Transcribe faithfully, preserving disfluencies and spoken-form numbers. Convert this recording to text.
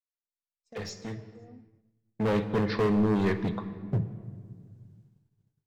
Este, Michael fue muy épico.